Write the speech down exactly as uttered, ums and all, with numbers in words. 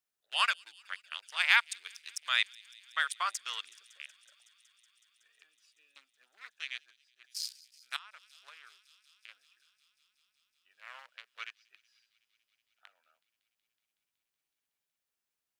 want to move right council. I have to. It's it's my my responsibility as a fan. And see, the weird thing is, it's, it's not a player's manager, you know. And, but it's it's I don't know.